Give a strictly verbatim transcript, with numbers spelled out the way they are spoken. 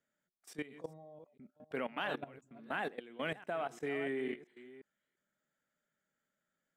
Sí, como, pero mal, mal. El weón estaba hace